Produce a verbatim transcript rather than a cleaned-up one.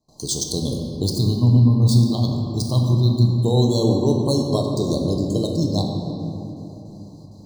que sostener. Este fenómeno no es aislado, está ocurriendo en toda Europa y parte de América Latina.